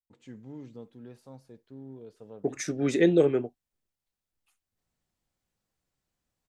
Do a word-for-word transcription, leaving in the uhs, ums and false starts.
Faut que tu bouges dans tous les sens et tout, euh, ça va Faut que vite. tu bouges énormément.